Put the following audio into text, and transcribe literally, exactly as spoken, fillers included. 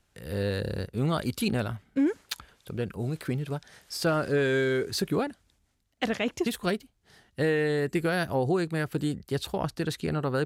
øh, yngre i din alder, mm. som den unge kvinde, du var, så, øh, så gjorde jeg det. Er det rigtigt? Det er sgu rigtigt. Øh, det gør jeg overhovedet ikke mere, fordi jeg tror også, det der sker, når du har været